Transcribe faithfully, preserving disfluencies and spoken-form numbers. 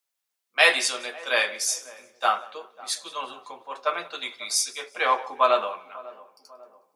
Madison e Travis, intanto, discutono sul comportamento di Chris che preoccupa la donna.